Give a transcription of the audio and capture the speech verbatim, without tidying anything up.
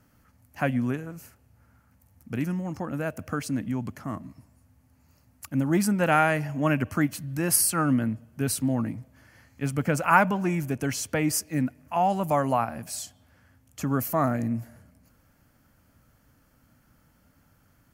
how you live, but even more important than that, the person that you'll become. And the reason that I wanted to preach this sermon this morning is because I believe that there's space in all of our lives to refine